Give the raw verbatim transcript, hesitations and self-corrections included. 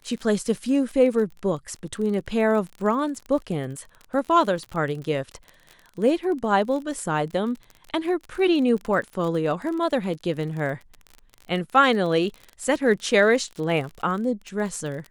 She placed a few favorite books between a pair of bronze bookends, her father's parting gift, laid her Bible beside them, and her pretty new portfolio her mother had given her, and finally set her cherished lamp on the dresser.